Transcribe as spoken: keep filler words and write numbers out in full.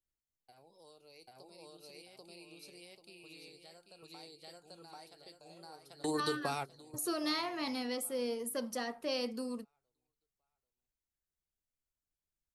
वो और एक तो मेरी और दूसरी एक है तो मेरी दूसरी है कि मुझे ज्यादातर मुझे बाइक पे ज्यादातर घूमना बाइक अच्छा पे लगता है, घूमना अच्छा और दूर लगता दूर पहाड़। हाँ सुना है मैंने, वैसे सब जाते हैं दूर।